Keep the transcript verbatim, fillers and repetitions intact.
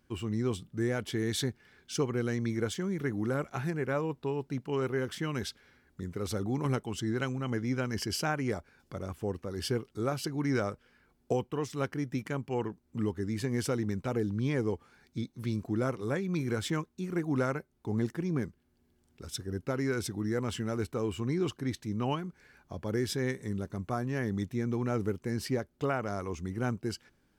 Estados Unidos, D H S, sobre la inmigración irregular ha generado todo tipo de reacciones, mientras algunos la consideran una medida necesaria para fortalecer la seguridad. Otros la critican por lo que dicen es alimentar el miedo y vincular la inmigración irregular con el crimen. La secretaria de Seguridad Nacional de Estados Unidos, Kristi Noem, aparece en la campaña emitiendo una advertencia clara a los migrantes